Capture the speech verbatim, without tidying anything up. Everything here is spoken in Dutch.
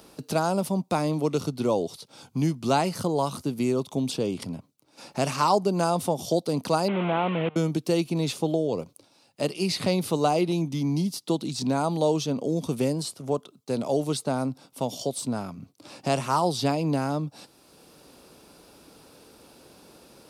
De tranen van pijn worden gedroogd. Nu blij gelach de wereld komt zegenen. Herhaal de naam van God en kleine namen hebben hun betekenis verloren. Er is geen verleiding die niet tot iets naamloos en ongewenst wordt ten overstaan van Gods naam. Herhaal zijn naam.